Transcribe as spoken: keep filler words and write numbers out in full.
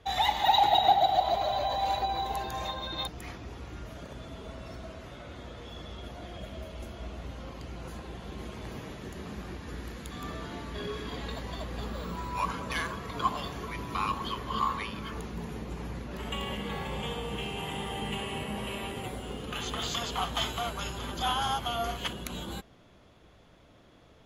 Christmas is my favorite time of